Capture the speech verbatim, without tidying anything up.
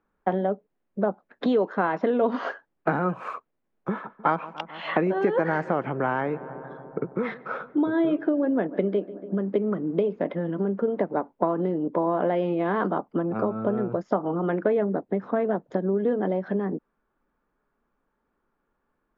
ฉันแล้วแบบเกี่ยวขาฉันลง อ้าวอ้าวอันนี้เจตนาสอดทำร้าย ไม่คือมันเหมือนเป็นเด็กมันเป็นเหมือนเด็กอะเธอแล้วมันเพิ่งแต่แบบปหนึ่งปอะไรอย่างเงี้ยแบบมันอ่ก็ปหนึ่งปาสองอะมันก็ยังแบบไม่ค่อยแบบจะรู้เรื่องอะไรขนาด